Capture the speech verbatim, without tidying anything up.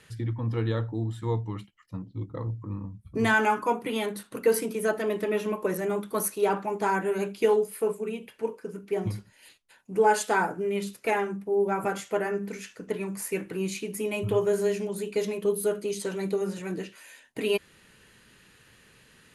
conseguir contrariar com o seu oposto, portanto acaba por não... Não, não, compreendo, porque eu sinto exatamente a mesma coisa, não te conseguia apontar aquele favorito, porque depende, Sim. de lá está, neste campo há vários parâmetros que teriam que ser preenchidos e nem todas as músicas, nem todos os artistas, nem todas as bandas preenchem